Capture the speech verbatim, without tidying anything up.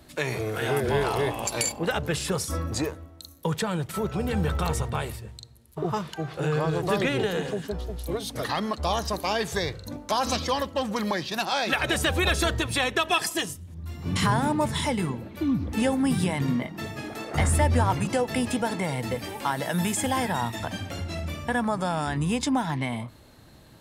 ايه ايه ولعب بالشص زين وكانت تفوت من يمي قاصه طايفه ثقيله رزقك عمي قاصه طايفه قاصه شلون تطوف بالمي شنو هاي؟ لا عاد السفينه شلون تمشي دب اخسس حامض حلو يوميا السابعة بتوقيت بغداد على ام بي سي العراق. رمضان يجمعنا.